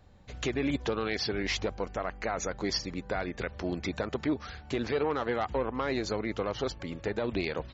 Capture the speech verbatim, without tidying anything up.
Che delitto non essere riusciti a portare a casa questi vitali tre punti, tanto più che il Verona aveva ormai esaurito la sua spinta ed Audero